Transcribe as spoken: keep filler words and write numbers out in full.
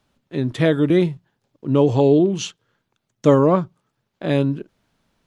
integrity, no holes, thorough, and